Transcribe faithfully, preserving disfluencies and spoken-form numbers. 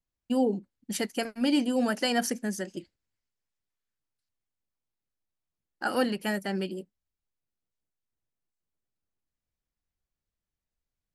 يوم، مش هتكملي اليوم وهتلاقي نفسك نزلتيه. اقول لك انا تعملي ايه.